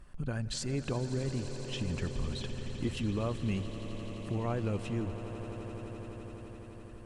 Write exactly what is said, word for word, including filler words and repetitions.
But I'm saved already, she interposed, if you love me, for I love you.